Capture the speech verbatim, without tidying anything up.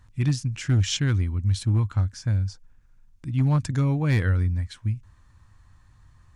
It isn't true, surely, what Mister Wilcox says, that you want to go away early next week?